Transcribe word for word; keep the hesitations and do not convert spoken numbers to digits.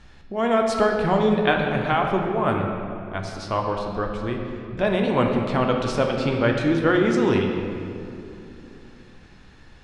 Why not start counting at a half of one? Asked the Sawhorse abruptly. Then anyone can count up to seventeen by twos very easily.